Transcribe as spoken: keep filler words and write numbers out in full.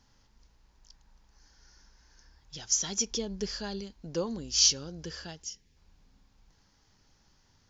я в садике отдыхали дома еще отдыхать